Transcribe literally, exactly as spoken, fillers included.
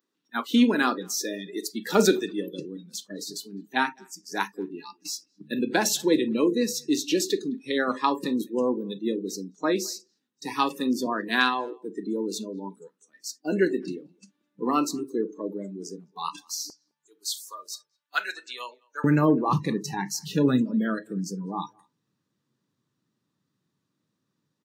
Now, he went out and said it's because of the deal that we're in this crisis, when in fact it's exactly the opposite. And the best way to know this is just to compare how things were when the deal was in place to how things are now that the deal is no longer in place. Under the deal, Iran's nuclear program was in a box. It was frozen. Under the deal, there were no rocket attacks killing Americans in Iraq.